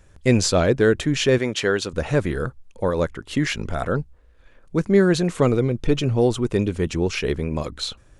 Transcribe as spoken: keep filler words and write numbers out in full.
Inside, there are two shaving chairs of the heavier, or electrocution pattern, with mirrors in front of them and pigeonholes with individual shaving mugs.